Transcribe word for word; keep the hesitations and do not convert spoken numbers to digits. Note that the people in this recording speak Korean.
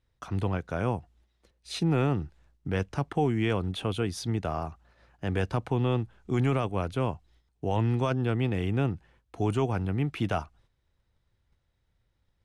감동할까요? 신은 메타포 위에 얹혀져 있습니다. 메타포는 은유라고 하죠. 원관념인 A는 보조관념인 B다.